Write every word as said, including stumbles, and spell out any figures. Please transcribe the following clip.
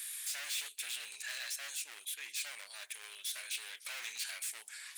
三十就是你太太三十五岁以上的话，就算是高龄产妇。